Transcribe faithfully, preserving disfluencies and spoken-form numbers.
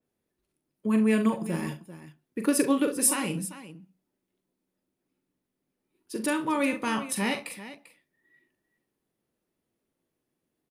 when we are not there, because it will look the same. So don't worry about tech.